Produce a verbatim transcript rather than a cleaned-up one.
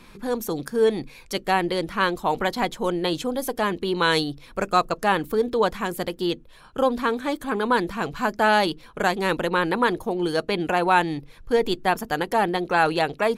เพิ่มสูงขึ้นจากการเดินทางของประชาชนในช่วงเทศกาลปีใหม่ประกอบกับการฟื้นตัวทางเศรษฐกิจรวมทั้งให้คลังน้ำมันทางภาคใต้รายงานปริมาณน้ำมันคงเหลือเป็นรายวันเพื่อติดตามสถานการณ์ดังกล่าวอย่างใกล้